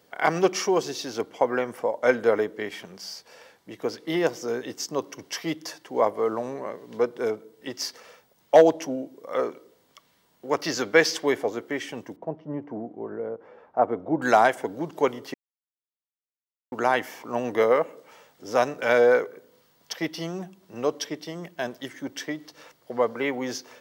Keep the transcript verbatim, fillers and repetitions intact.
I'm not sure this is a problem for elderly patients, because here the, it's not to treat to have a long, uh, but uh, it's how to, uh, what is the best way for the patient to continue to uh, have a good life, a good quality of life longer than uh, treating, not treating, and if you treat, probably with